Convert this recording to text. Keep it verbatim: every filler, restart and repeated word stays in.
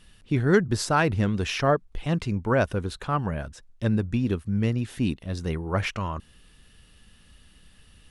He heard beside him the sharp, panting breath of his comrades and the beat of many feet as they rushed on.